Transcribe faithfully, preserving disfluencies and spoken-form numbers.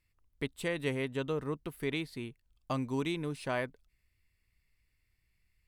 ਪਿਛੇ ਜਿਹੇ ਜਦੋਂ ਰੁੱਤ ਫਿਰੀ ਸੀ, ਅੰਗੂਰੀ ਨੂੰ ਸ਼ਾਇਦ